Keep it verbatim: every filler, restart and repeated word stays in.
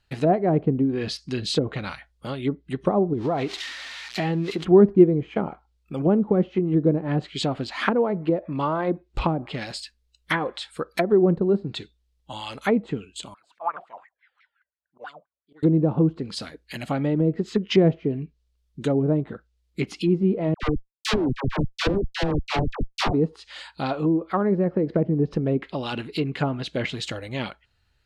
if that guy can do this, then so can I. Well, you're, you're probably right, and it's worth giving a shot. The one question you're going to ask yourself is, how do I get my podcast out for everyone to listen to? On iTunes, on Spotify. You're going to need a hosting site. And if I may make a suggestion, go with Anchor. It's easy and uh, who aren't exactly expecting this to make a lot of income, especially starting out.